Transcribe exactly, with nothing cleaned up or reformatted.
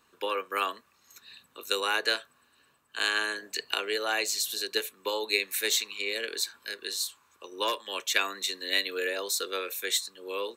the bottom rung of the ladder, and I realised this was a different ball game fishing here. It was it was a lot more challenging than anywhere else I've ever fished in the world.